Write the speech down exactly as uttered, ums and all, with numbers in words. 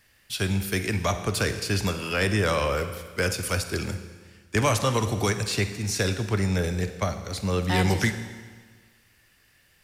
så den fik en webportal til sådan rigtig at være tilfredsstillende. Det var også noget, hvor du kunne gå ind og tjekke din saldo på din uh, netbank og sådan noget via ja, mobil.